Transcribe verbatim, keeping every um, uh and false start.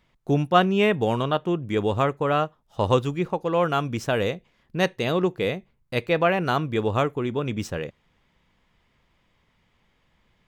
কোম্পানীয়ে বৰ্ণনাটোত ব্যৱহাৰ কৰা সহযোগীসকলৰ নাম বিচাৰে নে তেওঁলোকে একেবাৰে নাম ব্যৱহাৰ কৰিব নিবিচাৰে?